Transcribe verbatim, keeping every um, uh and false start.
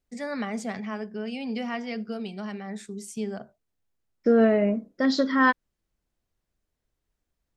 真的蛮喜欢他的歌，因为你对他这些歌名都还蛮熟悉的。对，但是他